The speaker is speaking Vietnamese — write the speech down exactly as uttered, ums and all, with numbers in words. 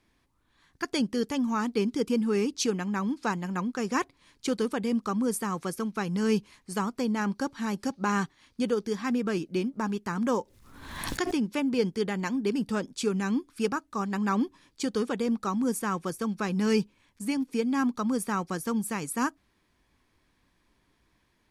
Các tỉnh từ Thanh Hóa đến Thừa Thiên Huế chiều nắng nóng và nắng nóng gay gắt, chiều tối và đêm có mưa rào và dông vài nơi, gió Tây Nam cấp hai, cấp ba, nhiệt độ từ hai mươi bảy đến ba mươi tám độ. Các tỉnh ven biển từ Đà Nẵng đến Bình Thuận chiều nắng, phía Bắc có nắng nóng, chiều tối và đêm có mưa rào và dông vài nơi, riêng phía Nam có mưa rào và dông rải rác.